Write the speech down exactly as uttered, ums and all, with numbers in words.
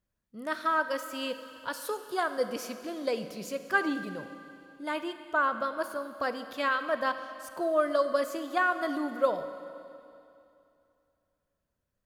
ꯅꯍꯥꯛ ꯑꯁꯤ ꯑꯁꯨꯛ ꯌꯥꯝꯅ ꯗꯤꯁꯤꯄ꯭ꯂꯤꯟ ꯂꯩꯇ꯭ꯔꯤꯁꯦ ꯀꯔꯤꯒꯤꯅꯣ? ꯂꯥꯏꯔꯤꯛ ꯄꯥꯕ ꯑꯃꯁꯨꯡ ꯄꯔꯤꯈ꯭ꯌꯥ ꯑꯃꯗ ꯁ꯭ꯀꯣꯔ ꯂꯧꯕ ꯑꯁꯤ ꯌꯥꯝꯅ ꯂꯨꯕ꯭ꯔꯣ?